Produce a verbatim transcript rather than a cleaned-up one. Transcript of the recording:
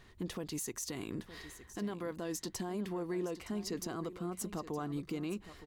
In twenty sixteen, a number of those detained were relocated to other parts of Papua New Guinea